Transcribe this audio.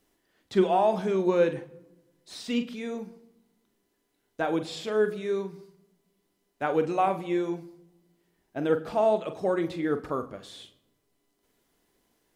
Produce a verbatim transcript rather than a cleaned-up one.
To all who would seek you, that would serve you, that would love you, and they're called according to your purpose.